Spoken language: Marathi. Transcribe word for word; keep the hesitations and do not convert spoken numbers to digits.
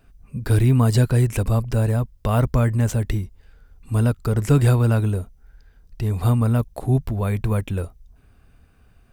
घरी माझ्या काही जबाबदाऱ्या पार पाडण्यासाठी मला कर्ज घ्यावं लागलं तेव्हा मला खूप वाईट वाटलं.